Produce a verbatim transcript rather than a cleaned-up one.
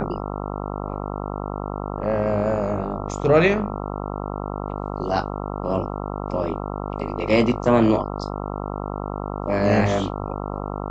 آه، استراليا. لا غلط. طيب، اللي جاية دي بثمان نقط. آه، ماشي.